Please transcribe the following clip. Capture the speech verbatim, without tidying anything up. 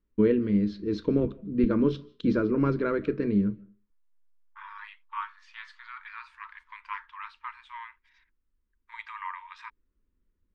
Fue el mes. Es como, digamos, quizás lo más grave que he tenido. Ay, parce, sí, es que eso- esas fra- contracturas, parce, son muy dolorosas.